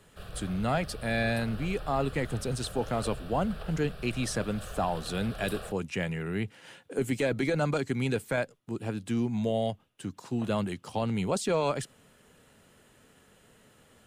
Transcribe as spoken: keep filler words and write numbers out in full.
tonight, and we are looking at consensus forecast of one hundred eighty-seven thousand added for January. If we get a bigger number, it could mean the Fed would have to do more to cool down the economy. What's your expectation?